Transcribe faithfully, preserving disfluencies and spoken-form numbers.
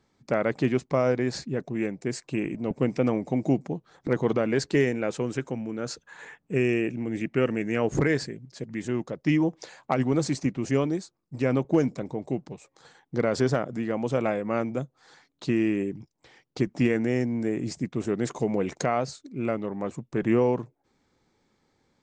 a aquellos padres y acudientes que no cuentan aún con cupo. Recordarles que en las once comunas eh, el municipio de Armenia ofrece servicio educativo. Algunas instituciones ya no cuentan con cupos, gracias a, digamos, a la demanda que, que tienen eh, instituciones como el C A S, la Normal Superior,